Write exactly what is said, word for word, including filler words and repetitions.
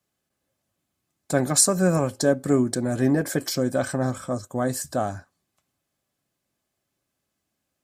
Dangosodd ddiddordeb brwd yn yr uned ffitrwydd a chynhyrchodd gwaith da.